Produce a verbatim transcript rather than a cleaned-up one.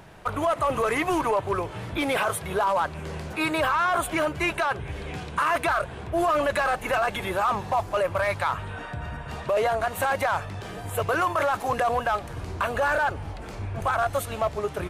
dua tahun dua ribu dua puluh ini harus dilawan. Ini harus dihentikan agar uang negara tidak lagi dirampok oleh mereka. Bayangkan saja, sebelum berlaku undang-undang, anggaran empat ratus lima puluh triliun